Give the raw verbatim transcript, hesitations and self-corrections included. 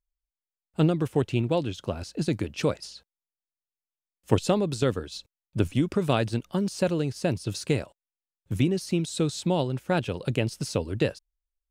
A number fourteen welder's glass is a good choice. For some observers, the view provides an unsettling sense of scale. Venus seems so small and fragile against the solar disk.